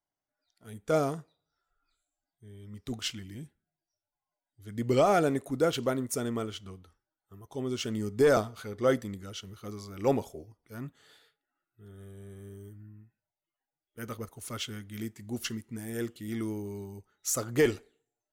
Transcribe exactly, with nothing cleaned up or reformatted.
הייתה מיתוג שלילי, ודיברה על הנקודה שבה נמצא נמל אשדוד. המקום הזה שאני יודע, אחרת לא הייתי ניגש, המכרז הזה לא מכור, כן? בטח בתקופה שגיליתי גוף שמתנהל כאילו סרגל,